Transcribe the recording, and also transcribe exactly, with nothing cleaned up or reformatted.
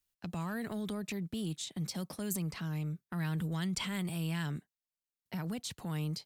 a bar in Old Orchard Beach until closing time around one ten a.m., at which point